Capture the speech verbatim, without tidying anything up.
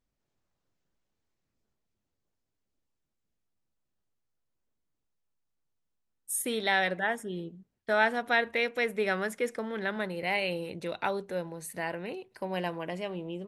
Sí, la verdad, sí. Toda esa parte, pues digamos que es como una manera de yo autodemostrarme como el amor hacia mí misma.